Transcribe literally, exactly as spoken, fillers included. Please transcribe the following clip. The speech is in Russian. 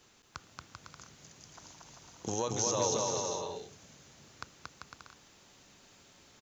Вокзал.